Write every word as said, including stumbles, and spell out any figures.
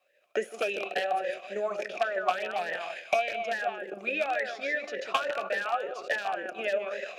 the state of North Carolina. And um, we are here to talk about, um, you know,